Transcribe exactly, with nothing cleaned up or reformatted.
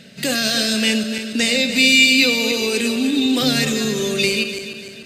നബിയോരും മരുളി